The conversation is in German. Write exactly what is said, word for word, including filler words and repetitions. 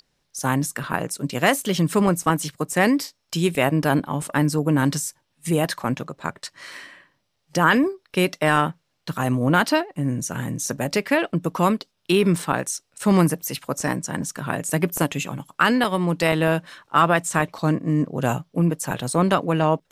seines Gehalts. Und die restlichen fünfundzwanzig Prozent, die werden dann auf ein sogenanntes Wertkonto gepackt. Dann geht er drei Monate in sein Sabbatical und bekommt ebenfalls fünfundsiebzig Prozent seines Gehalts. Da gibt es natürlich auch noch andere Modelle, Arbeitszeitkonten oder unbezahlter Sonderurlaub.